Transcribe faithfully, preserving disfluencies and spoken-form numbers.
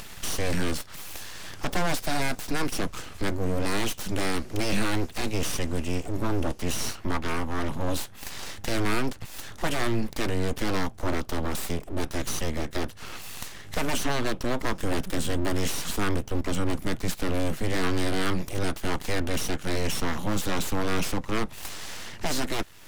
célhoz. A tapasztalat nem csak megújulást, de néhány egészségügyi gondot is magával hoz. Témánk, hogyan kerüljük el a koratavaszi betegségeket. Kedves hallgatók, a következőkben is számítunk az önök megtisztelő figyelmére, illetve a kérdésekre és a hozzászólásokra. Ezeket